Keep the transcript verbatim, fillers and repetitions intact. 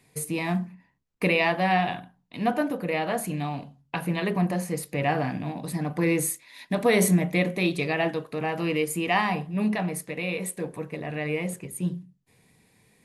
bestia creada, no tanto creada, sino a final de cuentas esperada, ¿no? O sea, no puedes, no puedes meterte y llegar al doctorado y decir, ay, nunca me esperé esto, porque la realidad es que sí.